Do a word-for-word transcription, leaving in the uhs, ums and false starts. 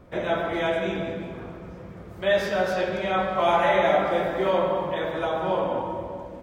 Τα Φριανή, μέσα σε μια παρέα παιδιών ευλαβών,